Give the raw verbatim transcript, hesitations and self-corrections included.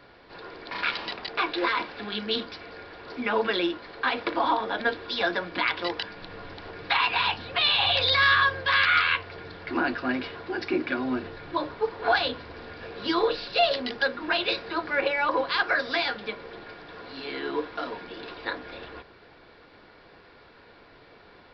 At last we meet. Nobly, I fall on the field of battle. Finish me, Lombax! Come on, Clank. Let's get going. Well, wait. You seemed the greatest superhero who ever lived. You owe me something.